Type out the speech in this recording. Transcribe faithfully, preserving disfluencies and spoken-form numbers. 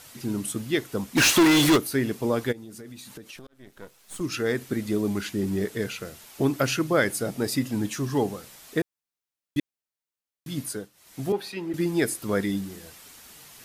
субъектом, и что ее целеполагание зависит от человека, сужает пределы мышления Эша. Он ошибается относительно чужого. Это убийца вовсе не венец творения.